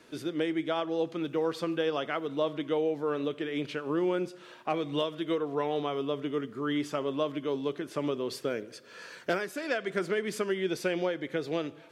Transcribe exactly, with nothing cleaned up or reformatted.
is that maybe God will open the door someday. Like, I would love to go over and look at ancient ruins. I would love to go to Rome. I would love to go to Greece. I would love to go look at some of those things. And I say that because maybe some of you are the same way, because when